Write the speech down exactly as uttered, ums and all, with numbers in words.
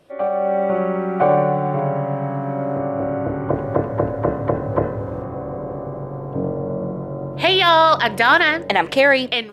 Hey y'all, I'm Donna. And I'm Carrie. And